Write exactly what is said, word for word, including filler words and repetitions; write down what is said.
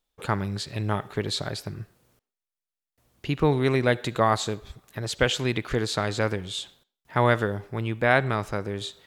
shortcomings and not criticize them. People really like to gossip, and especially to criticize others. However, when you badmouth others,